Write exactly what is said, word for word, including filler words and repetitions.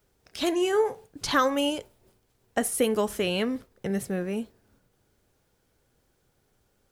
Can you tell me a single theme in this movie?